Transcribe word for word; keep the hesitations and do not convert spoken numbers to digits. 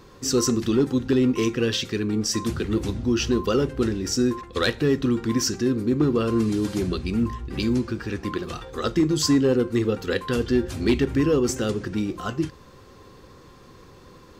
විශ්වාසම තුළ පුද්ගලයන් ඒකරාශී කරමින් සිදු කරන උද්ඝෝෂණ වළක්වන ලෙස රට ඇතුළු පිරිසට මෙම වාරණ නියෝගය මගින් නියෝග කර තිබෙනවා. රතිදු සේනාරත්නයවත් රට්ටාට මීට පෙර අවස්ථාවකදී අධික